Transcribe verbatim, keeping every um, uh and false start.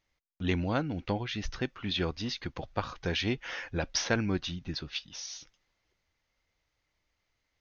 Les moines ont enregistré plusieurs disques pour partager la psalmodie des offices.